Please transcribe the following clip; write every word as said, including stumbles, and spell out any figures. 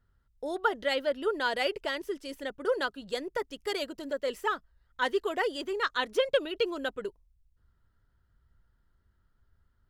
Uber డ్రైవర్లు నా ride cancel చేసినప్పుడు నాకు ఎంత తిక్కరేగుతుందో తెలుసా, అది కూడా ఏదైనా అర్జెంట్ మీటింగ్ ఉన్నప్పుడు.